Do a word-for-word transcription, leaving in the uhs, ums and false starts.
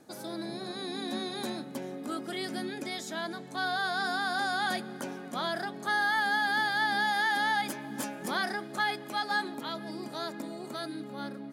Соның көкірегімде жанып қайт, барып қайт, барып қайт балам ауылға туған барып